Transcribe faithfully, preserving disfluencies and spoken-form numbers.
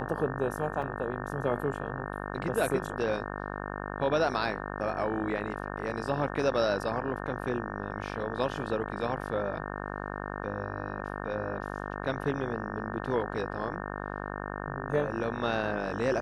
اعتقد سمعت عنه تقريبا بس ما تابعتوش يعني. اكيد اكيد هو بدأ معاه او يعني يعني ظهر كده بقى ظهر له في كام فيلم، مش هو ما ظهرش في زاروكي، ظهر في في في, في كام فيلم من من بتوعه كده تمام، اللي هم اللي هي